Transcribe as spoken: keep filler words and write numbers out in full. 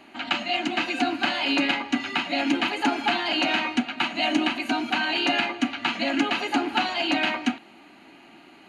Their roof is on fire. Their roof is on fire. Their roof is on fire. Their roof is on fire.